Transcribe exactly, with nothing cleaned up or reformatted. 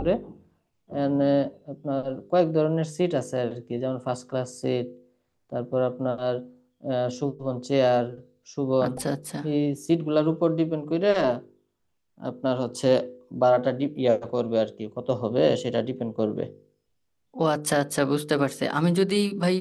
করে এখানে আপনার কয়েক ধরনের সিট আছে আর কি, যেমন ফার্স্ট ক্লাস সিট, তারপর আপনার শোভন চেয়ার, শোভন, আচ্ছা আচ্ছা এই সিটগুলোর উপর ডিপেন্ড করে আপনার হচ্ছে ভাড়াটা ডিপ ইয়া করবে আর কি, কত হবে সেটা ডিপেন্ড করবে। ও আচ্ছা আচ্ছা বুঝতে পারছি। আমি যদি ভাই